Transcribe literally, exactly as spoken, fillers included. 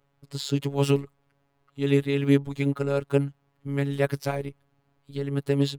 تہٕ سُہ تہِ وۄزُل ییٚلہِ ریلوے بُکِنگ کلٲرکن مےٚ لیٚکہٕ ژارِ ییٚلہِ مےٚ تٔمِس